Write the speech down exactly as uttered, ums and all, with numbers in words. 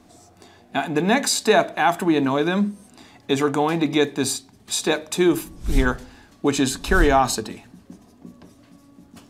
Now, the next step after we annoy them is we're going to get this step two here, which is curiosity.